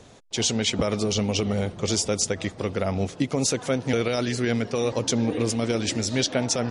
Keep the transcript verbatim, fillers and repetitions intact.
Cieszymy się bardzo, że możemy korzystać z takich programów i konsekwentnie realizujemy to, o czym rozmawialiśmy z mieszkańcami.